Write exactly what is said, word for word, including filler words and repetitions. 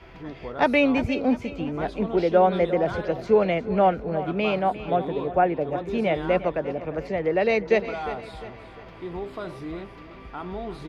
A Brindisi un sit-in in cui le donne dell'associazione Non Una di Meno, molte delle quali ragazzine all'epoca dell'approvazione della legge,